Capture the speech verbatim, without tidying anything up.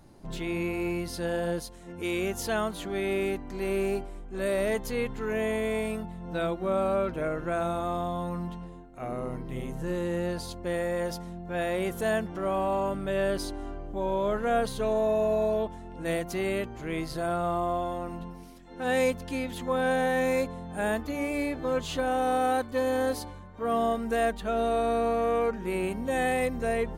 Jesus, it sounds sweetly, let it ring the world around. Only this bears faith and promise for us all, let it resound. Hate gives way and evil shudders from that holy name they